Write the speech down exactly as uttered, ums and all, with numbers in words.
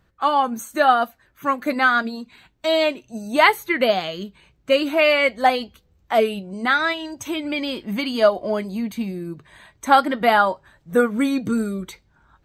um stuff from Konami. And yesterday they had like a nine, ten minute video on YouTube talking about the reboot